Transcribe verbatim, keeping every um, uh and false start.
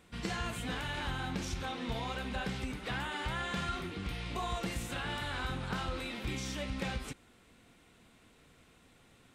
Ja znam šta moram da ti dam, boli sram, ali više kad